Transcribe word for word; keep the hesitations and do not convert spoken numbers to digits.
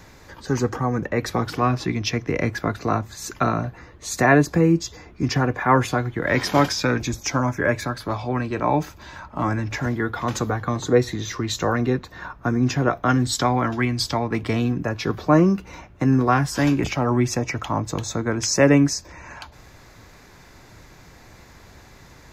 So there's a problem with Xbox Live, so you can check the Xbox Live uh, status page. You can try to power cycle your Xbox, so just turn off your Xbox by holding it off, uh, and then turn your console back on, so basically just restarting it. Um, you can try to uninstall and reinstall the game that you're playing, and then the last thing is try to reset your console. So go to settings,